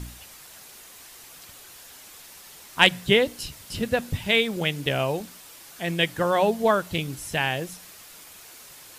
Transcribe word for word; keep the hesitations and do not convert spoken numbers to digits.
I get to the pay window, and the girl working says,